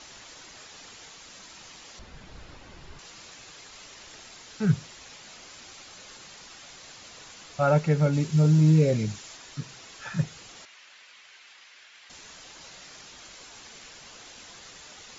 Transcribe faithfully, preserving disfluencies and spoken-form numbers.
Hmm, Para que no, li- nos lideren.